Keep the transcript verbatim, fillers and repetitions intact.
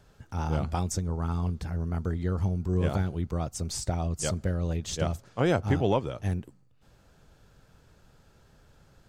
uh, yeah. bouncing around. I remember your homebrew yeah. event. We brought some stouts, yep. some barrel-aged yeah. stuff. Oh, yeah. People uh, love that. And